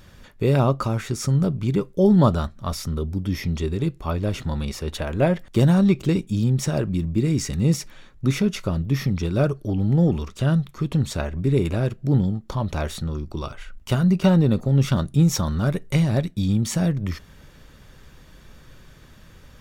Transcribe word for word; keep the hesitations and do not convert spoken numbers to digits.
Veya karşısında biri olmadan aslında bu düşünceleri paylaşmamayı seçerler. Genellikle iyimser bir bireyseniz dışa çıkan düşünceler olumlu olurken kötümser bireyler bunun tam tersini uygular. Kendi kendine konuşan insanlar eğer iyimser düş